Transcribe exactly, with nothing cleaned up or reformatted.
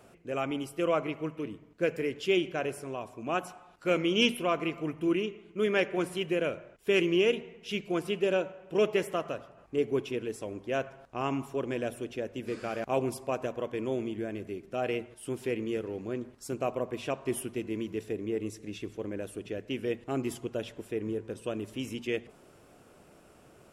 de la Ministerul Agriculturii către cei care sunt la afumați că Ministrul Agriculturii nu-i mai consideră fermieri și îi consideră protestatari. Negocierile s-au încheiat, am formele asociative care au în spate aproape nouă milioane de hectare, sunt fermieri români, sunt aproape șapte sute de mii de fermieri înscriși în formele asociative, am discutat și cu fermieri persoane fizice.